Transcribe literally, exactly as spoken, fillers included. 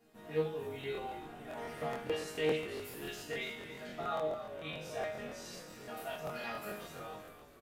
Feel the wheel, you know, from this state to this state, about eight seconds, you know, that's on average, so